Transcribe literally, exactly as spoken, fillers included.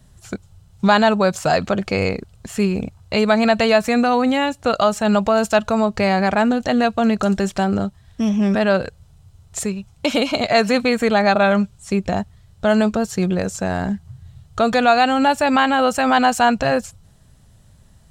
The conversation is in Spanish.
van al website porque sí. Imagínate yo haciendo uñas, to- o sea, no puedo estar como que agarrando el teléfono y contestando. Uh-huh. Pero sí, es difícil agarrar cita, pero no imposible, o sea, con que lo hagan una semana, dos semanas antes,